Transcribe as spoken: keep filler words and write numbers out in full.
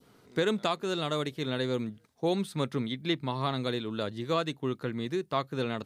பெரும் தாக்குதல் நடவடிக்கைகள் நடைபெறும் ஹோம்ஸ் மற்றும் இட்லிப் மாகாணங்களில் உள்ள ஜிகாதி குழுக்கள் மீது தாக்குதல் நடத்த